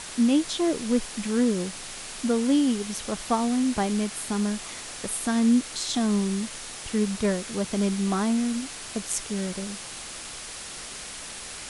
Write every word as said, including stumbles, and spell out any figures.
Nature withdrew. The leaves were falling by midsummer. The sun shone through dirt with an admired obscurity.